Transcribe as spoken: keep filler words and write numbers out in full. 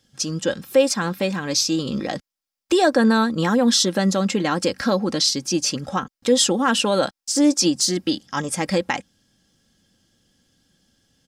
精准，非常非常的吸引人。第二个呢，你要用十分钟去了解客户的实际情况，就是俗话说了，知己知彼、哦、你才可以摆